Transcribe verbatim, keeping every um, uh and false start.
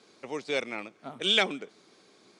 എയർഫോഴ്സുകാരനാണ്, എല്ലാം ഉണ്ട്.